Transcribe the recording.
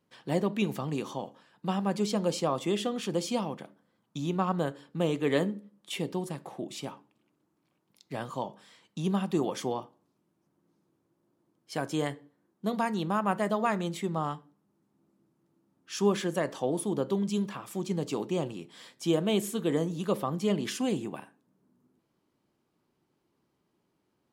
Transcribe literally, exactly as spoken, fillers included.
来到病房里后，妈妈就像个小学生似的笑着，姨妈们每个人却都在苦笑。然后姨妈对我说：“小坚，能把你妈妈带到外面去吗？”说是在投宿的东京塔附近的酒店里，姐妹四个人一个房间里睡一晚。